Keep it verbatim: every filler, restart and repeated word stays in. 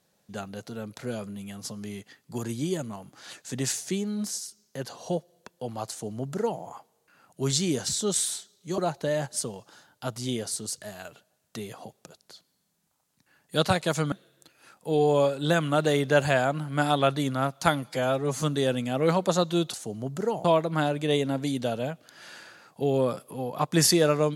och den prövningen som vi går igenom. För det finns ett hopp om att få må bra. Och Jesus gör att det är så att Jesus är det hoppet. Jag tackar för mig och lämnar dig därhän med alla dina tankar och funderingar. Och jag hoppas att du får må bra. Ta de här grejerna vidare och, och applicera dem